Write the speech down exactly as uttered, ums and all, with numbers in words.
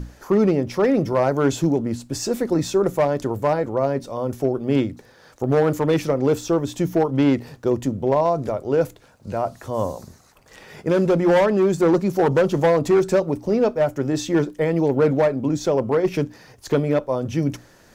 recruiting and training drivers who will be specifically certified to provide rides on Fort Meade. For more information on Lyft service to Fort Meade, go to blog dot lyft dot com. In M W R news, they're looking for a bunch of volunteers to help with cleanup after this year's annual Red, White, and Blue celebration. It's coming up on June twentieth.